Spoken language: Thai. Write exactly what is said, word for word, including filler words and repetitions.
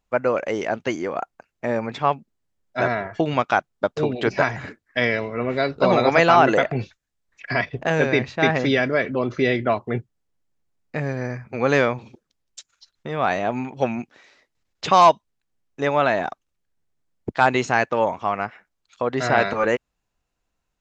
กระโดดไอ้อันติอยู่อ่ะเออมันชอบอ่แบบพุ่งามากัดแบบพุ่งใช่ถูกจุดอ่ะเออแล้วมันก็ตัวเราก็แล้วผมก็ไม่สตันรอดเลยอะไปแป๊บนึงใช่เออจะติดใช่ติดเฟียร์ด้วยโดนเฟียร์อีกดอกหนึ่งเออผมก็เลยแบบไม่ไหวอ่ะผมชอบเรียกว่าอะไรอ่ะการดีไซน์ตัวของเขานะเขาดีอ่ไซน์ตัวาได้